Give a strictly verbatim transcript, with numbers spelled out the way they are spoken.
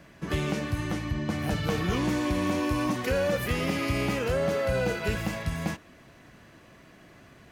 En de loeken vielen dicht.